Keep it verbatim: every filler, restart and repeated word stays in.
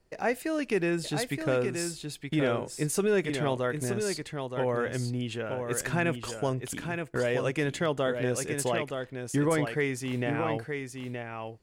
I feel like it is just I because, feel like it is just because you know, in something like Eternal know, Darkness, in something like Eternal Darkness or Amnesia, or it's kind Amnesia, of clunky. It's kind of clunky, right. Like in Eternal Darkness, right? like in it's Eternal like Darkness, you're going like, crazy now. You're going crazy now.